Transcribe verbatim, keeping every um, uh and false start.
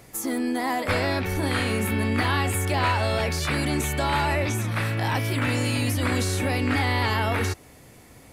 In that airplanes in the night sky like shooting stars, I could really use a wish right now.